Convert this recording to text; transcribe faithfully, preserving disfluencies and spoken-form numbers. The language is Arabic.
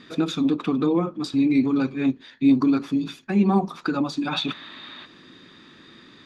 في نفس الدكتور دوت مثلا يجي يقول لك ايه، يجي يقول لك في, في اي موقف كده مثلا يحصل